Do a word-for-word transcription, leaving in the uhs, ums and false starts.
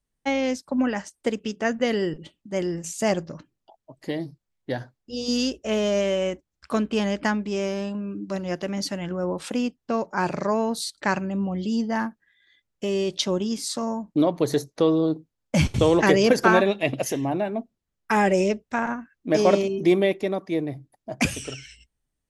es como las tripitas del, del cerdo. Ok, ya. Y eh, contiene también, bueno, ya te mencioné el huevo frito, arroz, carne molida, eh, chorizo, No, pues es todo, todo lo que puedes arepa, comer en, en la semana, ¿no? arepa, Mejor eh, dime qué no tiene.